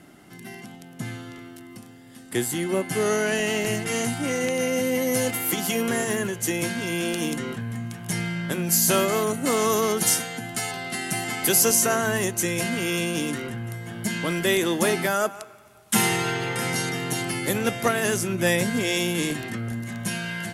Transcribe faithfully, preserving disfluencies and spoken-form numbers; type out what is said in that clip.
'Cause you were bred for humanity and sold to society. One day you'll wake up in the present day